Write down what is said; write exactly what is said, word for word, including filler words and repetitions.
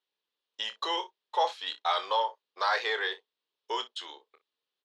iko kọfị anọ n'ahịrị otu